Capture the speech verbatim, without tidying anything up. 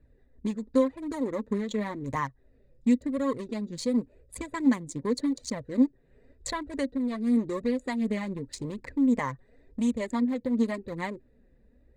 미국도 행동으로 보여줘야 합니다. 유튜브로 의견 주신 세상 만지고 청취자분, 트럼프 대통령은 노벨상에 대한 욕심이 큽니다. 미 대선 활동 기간 동안